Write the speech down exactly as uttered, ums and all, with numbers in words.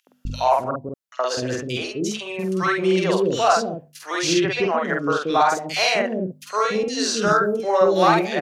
Offer listeners eighteen free meals plus free shipping on your first box and free dessert for life.